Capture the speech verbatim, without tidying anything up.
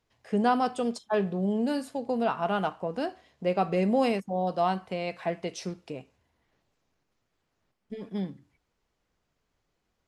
그나마 좀 잘 녹는 소금을 알아놨거든? 내가 메모해서 너한테 갈 때 줄게. 응, 응.